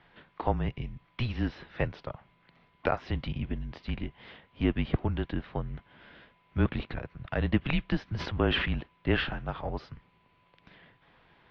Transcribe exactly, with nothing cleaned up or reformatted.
komme in dieses Fenster. Das sind die Ebenenstile. Hier habe ich hunderte von Möglichkeiten. Eine der beliebtesten ist zum Beispiel der Schein nach außen.